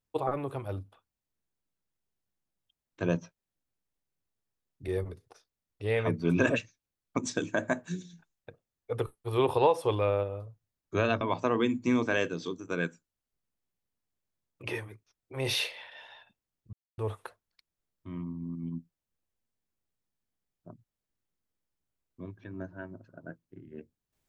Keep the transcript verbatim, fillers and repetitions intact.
خد عنه كام قلب؟ ثلاثة. جامد. الحمد جامد. لله. الحمد لله. انت كنت بتقوله خلاص ولا؟ لا لا، كان محتار بين اتنين وتلاتة بس قلت تلاتة. جامد. ماشي. دورك. مم، ممكن مثلا أسألك في إيه؟